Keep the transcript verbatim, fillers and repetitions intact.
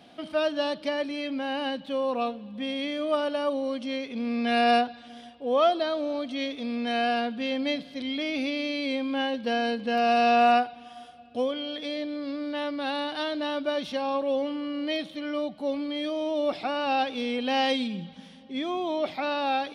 نفذ كلمات ربي ولو جئنا ولو جئنا بمثله مددا قل إنما أنا بشر مثلكم يوحى إلي يوحى